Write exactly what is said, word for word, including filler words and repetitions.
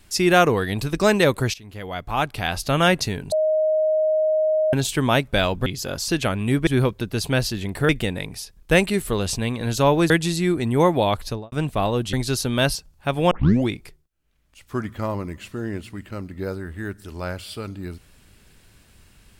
C dot org and to the Glendale Christian K Y podcast on iTunes. Minister Mike Bell brings us a message on new beginnings. We hope that this message encourages beginnings. Thank you for listening, and as always, urges you in your walk to love and follow Jesus. Brings us a mess. Have a wonderful week. It's a pretty common experience. We come together here at the last Sunday of